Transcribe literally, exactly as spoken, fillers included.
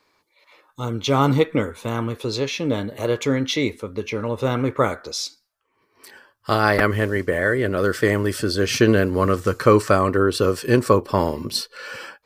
I'm John Hickner, family physician and editor-in-chief of the Journal of Family Practice. Hi, I'm Henry Barry, another family physician and one of the co-founders of InfoPoems.